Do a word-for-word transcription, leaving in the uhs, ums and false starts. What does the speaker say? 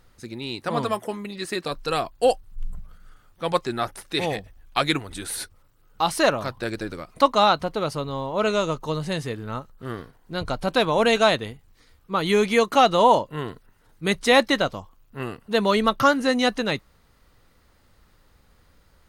時にたまたまコンビニで生徒あったら、うん、お頑張ってんなっつってあげるもんジュース。あ、そうやろ。買ってあげたりとかとか、例えばその俺が学校の先生でな、うん、なんか例えば俺がやで、まあ遊戯王カードをめっちゃやってたと、うん、でも今完全にやってない